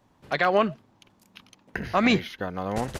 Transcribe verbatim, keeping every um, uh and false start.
I got one. On me. I just got another one.